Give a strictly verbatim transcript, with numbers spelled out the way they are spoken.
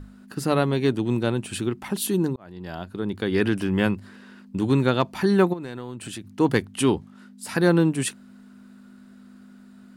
그 사람에게 누군가는 주식을 팔 수 있는 거 아니냐. 그러니까 예를 들면 누군가가 팔려고 내놓은 주식도 백 주, 사려는 주식